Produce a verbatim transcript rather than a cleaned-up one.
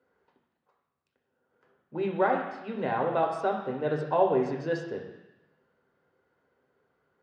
We write you now about something that has always existed.